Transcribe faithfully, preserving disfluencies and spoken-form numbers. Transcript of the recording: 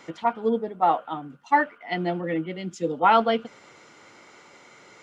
to talk a little bit about um, the park, and then we're going to get into the wildlife